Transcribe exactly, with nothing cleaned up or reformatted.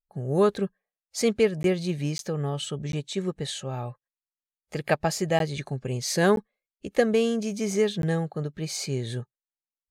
com o outro, sem perder de vista o nosso objetivo pessoal. Ter capacidade de compreensão e também de dizer não quando preciso.